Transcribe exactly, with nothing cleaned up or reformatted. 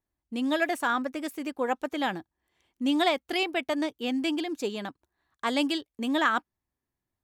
നിങ്ങളുടെ സാമ്പത്തികസ്ഥിതി കുഴപ്പത്തിലാണ്! നിങ്ങൾ എത്രയും പെട്ടെന്ന് എന്തെങ്കിലും ചെയ്യണം, അല്ലെങ്കിൽ നിങ്ങൾ ആ